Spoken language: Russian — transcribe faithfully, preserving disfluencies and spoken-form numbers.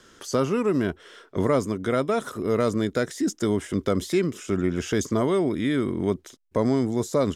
Пассажирами в разных городах разные таксисты, в общем, там семь, что ли, или шесть новелл, и вот, по-моему, в Лос-Анджелесе